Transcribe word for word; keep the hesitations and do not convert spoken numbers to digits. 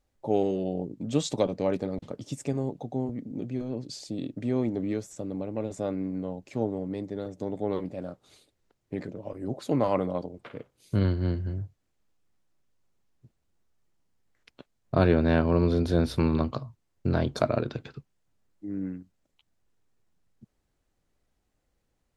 こう、女子とかだと割となんか、行きつけのここの美容師、美容院の美容師さんの〇〇さんの今日のメンテナンスどうのこうのみたいな、言うけど、あ、よくそんなんあるなと思って。うんうんうん。あるよね。俺も全然そのなんか、ないからあれだけど。うん。